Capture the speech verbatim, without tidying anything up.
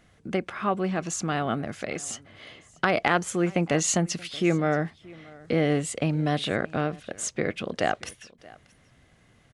they probably have a smile on their face. I absolutely think that a sense of humor is a measure of spiritual depth.